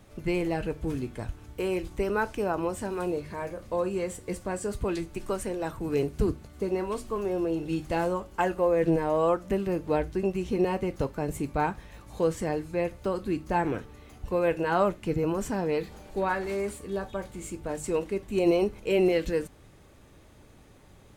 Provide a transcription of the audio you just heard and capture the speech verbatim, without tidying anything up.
de la República. El tema que vamos a manejar hoy es espacios políticos en la juventud. Tenemos como invitado al gobernador del resguardo indígena de Tocancipá, José Alberto Duitama. Gobernador, queremos saber cuál es la participación que tienen en el resguardo.